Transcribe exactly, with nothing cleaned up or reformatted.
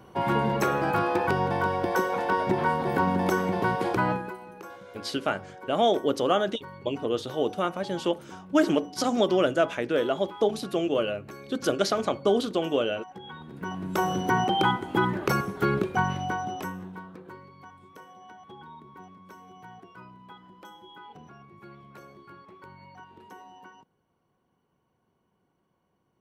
吃饭，然后我走到那店门口的时候，我突然发现说，为什么这么多人在排队，然后都是中国人，就整个商场都是中国人。